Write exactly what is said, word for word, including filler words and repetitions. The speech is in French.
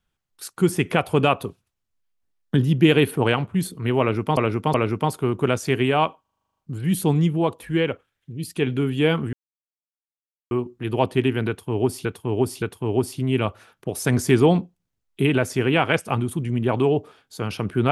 ce que ces quatre dates libérées feraient en plus. Mais voilà, je pense, voilà, je pense, voilà, je pense que, que la Serie A, vu son niveau actuel, vu ce qu'elle devient, vu que les droits télé viennent d'être re-signés là pour cinq saisons, et la Serie A reste en dessous du milliard d'euros. C'est un championnat